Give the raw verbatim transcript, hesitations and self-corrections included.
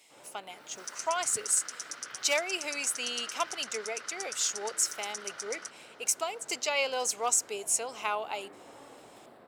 financial crisis. Jerry, who is the company director of Schwartz Family Group, explains to J L L's Ross Beardsell how a